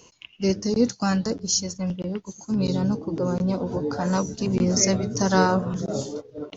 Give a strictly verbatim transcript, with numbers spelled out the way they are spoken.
Leta y'u Rwanda ishyize imbere gukumira no kugabanya ubukana bw'ibiza bitaraba